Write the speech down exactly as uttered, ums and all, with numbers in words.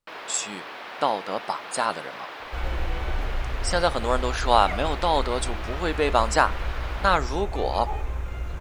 去道德绑架的人吗？现在很多人都说啊，没有道德就不会被绑架。那如果